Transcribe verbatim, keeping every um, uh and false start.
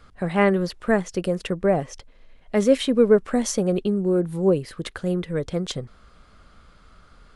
Her hand was pressed against her breast, as if she were repressing an inward voice which claimed her attention.